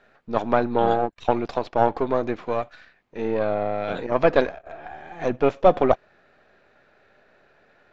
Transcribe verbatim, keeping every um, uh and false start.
normalement, prendre le transport en commun des fois. Et, euh, Ouais. et en fait, elles, elles peuvent pas pour leur